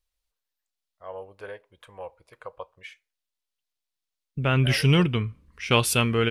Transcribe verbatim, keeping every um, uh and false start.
Ama bu direkt bütün muhabbeti kapatmış. Ben Yani düşünürdüm. Şahsen böyle